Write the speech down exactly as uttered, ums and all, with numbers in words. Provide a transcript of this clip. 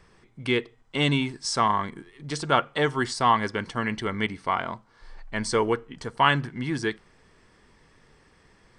get any song. Just about every song has been turned into a MIDI file. And so what to find music,